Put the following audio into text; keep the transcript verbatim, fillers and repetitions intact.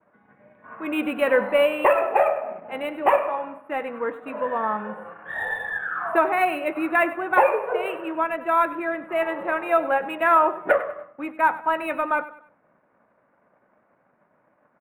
We need to get her bathed and into a home setting where she belongs. So hey, if you guys live out of state and you want a dog here in San Antonio, let me know. We've got plenty of them up